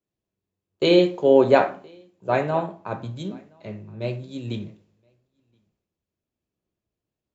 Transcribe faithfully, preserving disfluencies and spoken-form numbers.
Tay Koh Yat, Zainal Abidin and Maggie Lim.